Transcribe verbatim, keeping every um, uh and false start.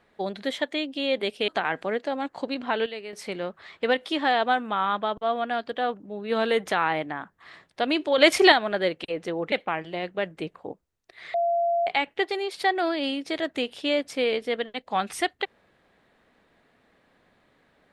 বন্ধুদের সাথে গিয়ে দেখে তারপরে তো আমার খুবই ভালো লেগেছিল। এবার কি হয়, আমার মা বাবা মানে অতটা মুভি হলে যায় না। তো আমি বলেছিলাম ওনাদেরকে যে ওঠে পারলে একবার দেখো। একটা জিনিস জানো, এই যেটা দেখিয়েছে যে মানে কনসেপ্ট